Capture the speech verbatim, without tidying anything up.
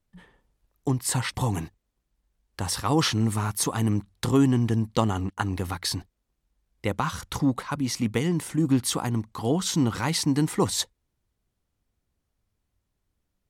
und zersprungen. Das Rauschen war zu einem dröhnenden Donnern angewachsen. Der Bach trug Habbis Libellenflügel zu einem großen, reißenden Fluss.